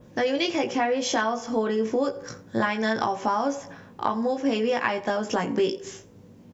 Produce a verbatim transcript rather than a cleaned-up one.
The unit can carry shelves holding food, linen or files, or move heavy items like beds.